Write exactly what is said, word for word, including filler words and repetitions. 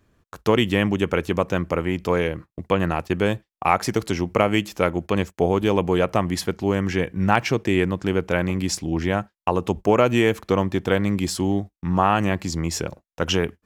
ktorý deň bude pre teba ten prvý, to je úplne na tebe. A ak si to chceš upraviť, tak úplne v pohode, lebo ja tam vysvetľujem, že na čo tie jednotlivé tréningy slúžia, ale to poradie, v ktorom tie tréningy sú, má nejaký zmysel. Takže